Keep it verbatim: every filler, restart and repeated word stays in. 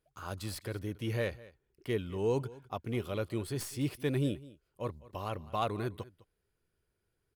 عاجز کر دیتی ہے کہ لوگ اپنی غلطیوں سے سیکھتے نہیں اور بار بار انہیں دو